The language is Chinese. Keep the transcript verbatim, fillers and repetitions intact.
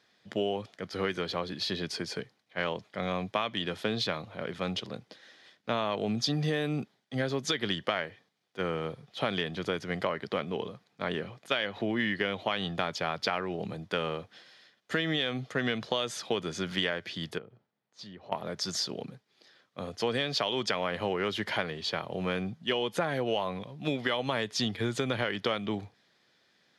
播的最后一则消息，谢谢翠翠，还有刚刚芭比的分享，还有 Evangeline。那我们今天应该说这个礼拜的串联就在这边告一个段落了。那也再呼吁跟欢迎大家加入我们的 Premium、Premium Plus 或者是 V I P 的计划来支持我们。呃，昨天小鹿讲完以后，我又去看了一下，我们有在往目标迈进，可是真的还有一段路。